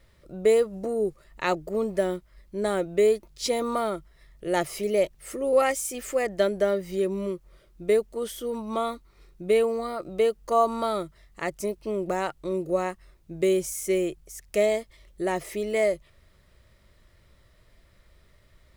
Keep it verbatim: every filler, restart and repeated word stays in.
bebu agundan na becema lafilɛ fluwasi fuɛ dandan viemu bekusuma bewan bekɔma atikugba ngwa bese skɛ lafilɛ